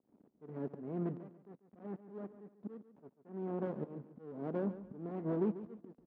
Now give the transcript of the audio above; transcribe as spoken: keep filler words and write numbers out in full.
It has an ambidextrous biselectric switch for semi-auto and full auto. The mag release switch is